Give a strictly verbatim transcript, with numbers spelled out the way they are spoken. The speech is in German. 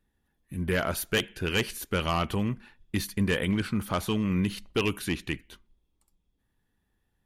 Der Aspekt Rechtsberatung ist in der englischen Fassung nicht berücksichtigt.